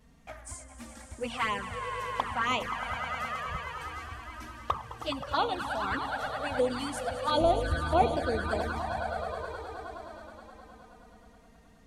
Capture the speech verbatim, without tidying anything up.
We have five. In column form, we will use the column or the third column.